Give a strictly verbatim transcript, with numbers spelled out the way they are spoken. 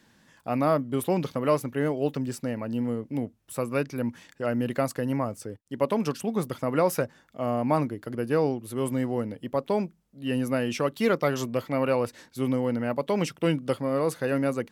Она, безусловно, вдохновлялась, например, Уолтом Диснеем, одним, ну, создателем американской анимации. И потом Джордж Лукас вдохновлялся э, мангой, когда делал «Звездные войны». И потом, я не знаю, еще Акира также вдохновлялась «Звездными войнами», а потом еще кто-нибудь вдохновлялся Хаяо Миядзаки.